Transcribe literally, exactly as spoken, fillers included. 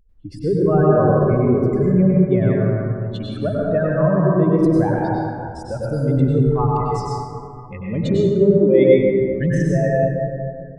She stood by while Katie was cutting up the gown, and she swept down all the biggest scraps and stuffed them into her pockets. And when she was going away, the prince said,